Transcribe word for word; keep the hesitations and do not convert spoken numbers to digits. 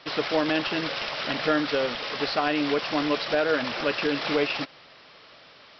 aforementioned in terms of deciding which one looks better and let your intuition